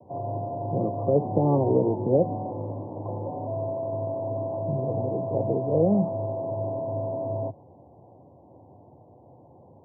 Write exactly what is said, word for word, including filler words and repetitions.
We'll press down a little bit. A little bubble there.